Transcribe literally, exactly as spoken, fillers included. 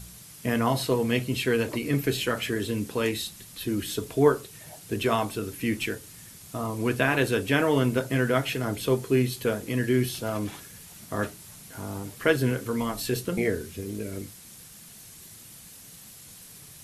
and also making sure that the infrastructure is in place to support the jobs of the future. Um, with that as a general in introduction, I'm so pleased to introduce um, our uh, president of Vermont System. Years, and um,